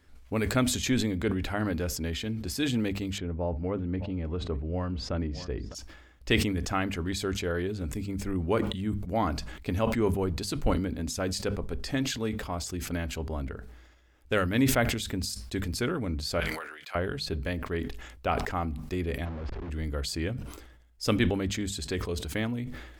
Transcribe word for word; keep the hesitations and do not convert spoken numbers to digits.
When it comes to choosing a good retirement destination, decision-making should involve more than making a list of warm, sunny states. Taking the time to research areas and thinking through what you want can help you avoid disappointment and sidestep a potentially costly financial blunder. There are many factors cons- to consider when deciding where to retire, said Bankrate dot com data analyst Adrian Garcia. Some people may choose to stay close to family.